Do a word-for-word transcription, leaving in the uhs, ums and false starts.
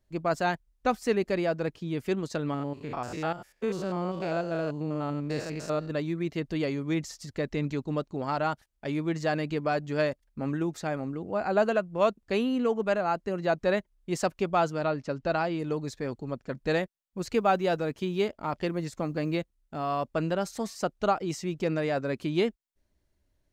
के पास आया, तब से लेकर याद रखिए फिर मुसलमानों के पास अयूबी थे तो ये अयूबीड्स कहते हैं, इनकी हुकूमत को वहाँ रहा। अयूबीड्स जाने के बाद जो है ममलूक साहब ममलूक अलग अलग बहुत कई लोग बहरहाल आते और जाते रहे, ये सबके पास बहरहाल चलता रहा, ये लोग इस पर हुकूमत करते रहे। उसके बाद याद रखिए ये आखिर में जिसको हम कहेंगे पंद्रह सौ सत्रह ईस्वी के अंदर याद रखिए